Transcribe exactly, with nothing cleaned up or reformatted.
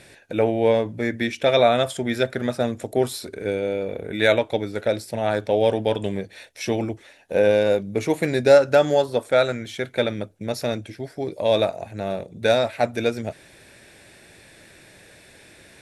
لو بي- بيشتغل على نفسه، بيذاكر مثلا في كورس آه، ليه علاقة بالذكاء الاصطناعي، هيطوره برضه م- في شغله. آه، بشوف ان ده ده موظف فعلا الشركة لما ت- مثلا تشوفه، اه لا احنا ده حد لازم